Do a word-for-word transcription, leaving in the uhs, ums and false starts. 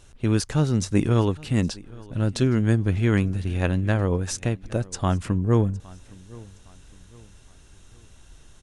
He was cousin to the Earl of Kent, and I do remember hearing that he had a narrow escape at that time from ruin.